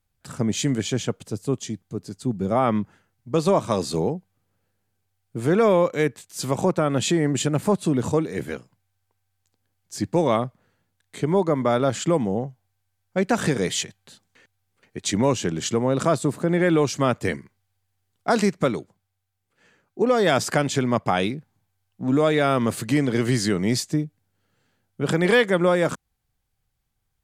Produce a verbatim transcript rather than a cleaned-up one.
חמישים ושש הפצצות שהתפוצצו ברעם בזו אחר זו, ולא את צווחות האנשים שנפוצו לכל עבר. ציפורה, כמו גם בעלה שלמה, הייתה חירשת. את שמו של שלמה אלחסוף כנראה לא שמעתם. אל תתפלו. הוא לא היה עסקן של מפאי, הוא לא היה מפגין רוויזיוניסטי, וכנראה גם לא היה